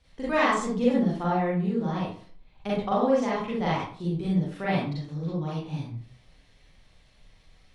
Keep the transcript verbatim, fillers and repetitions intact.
The grass had given the fire new life, and always after that he'd been the friend of the little white hen.